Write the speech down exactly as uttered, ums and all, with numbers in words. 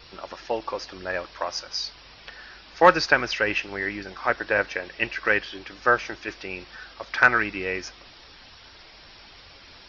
of a full custom layout process. For this demonstration, we are using HyperDevGen integrated into version fifteen of Tanner E D A's